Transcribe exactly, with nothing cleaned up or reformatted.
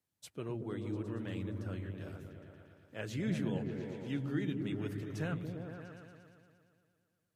hospital where you would remain until your death. As usual, you greeted me with contempt.